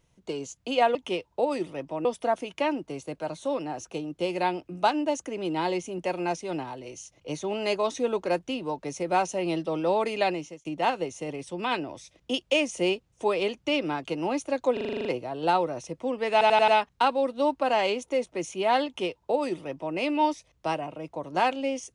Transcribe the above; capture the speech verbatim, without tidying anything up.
y a lo que hoy reponen los traficantes de personas que integran bandas criminales internacionales. Es un negocio lucrativo que se basa en el dolor y la necesidad de seres humanos. Y ese fue el tema que nuestra colega Laura Sepúlveda abordó para este especial que hoy reponemos para recordarles